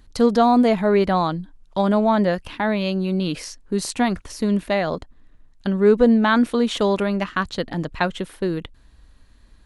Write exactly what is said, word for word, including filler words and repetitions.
Till dawn they hurried on, Onawandah carrying Eunice, whose strength soon failed, and Reuben manfully shouldering the hatchet and the pouch of food.